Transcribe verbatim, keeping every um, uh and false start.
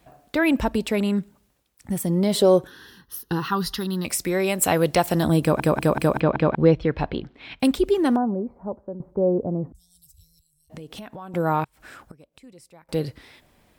during puppy training, this initial uh, house training experience, I would definitely go, go, go, go, go, go with your puppy. And keeping them on leash helps them stay in a, they can't wander off or get too distracted.